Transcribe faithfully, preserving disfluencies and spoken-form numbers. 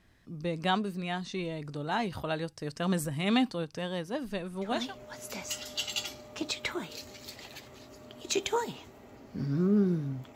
גם בבנייה שהיא גדולה, היא יכולה להיות יותר מזהמת או יותר זה, והוא רואה שם. What's this? Get your toy. Get your toy. Mm.